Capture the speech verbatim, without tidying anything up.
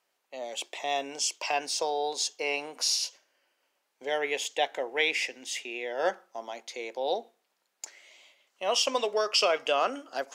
There's pens, pencils, inks, various decorations here on my table. You know, some of the works I've done, I've